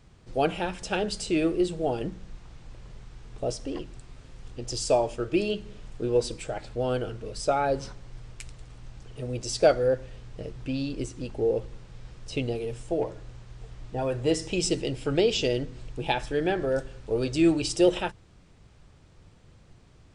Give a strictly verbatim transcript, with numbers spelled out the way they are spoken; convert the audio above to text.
one half times two is one plus b. And to solve for b, we will subtract one on both sides. And we discover that b is equal to negative four. Now with this piece of information, we have to remember what do we do? We still have